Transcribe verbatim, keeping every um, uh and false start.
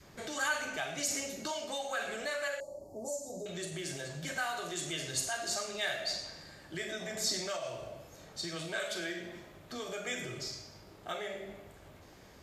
Too radical. These things don't go well. You never move in this business. Get out of this business. Study something else. Little did she know, she was nurturing two of the Beatles. I mean,